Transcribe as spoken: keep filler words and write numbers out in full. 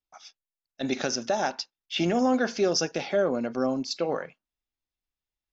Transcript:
And because of that, she no longer feels like the heroine of her own story.